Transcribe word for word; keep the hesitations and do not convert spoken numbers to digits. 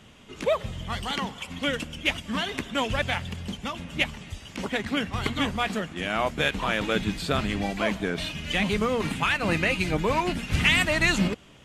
Woo! All right, right on. Clear. Yeah. You ready? No, right back. No? Yeah. Okay, clear. All right, I'm clear. My turn. Yeah, I'll bet my alleged son he won't make this. Janky Moon finally making a move, and it is...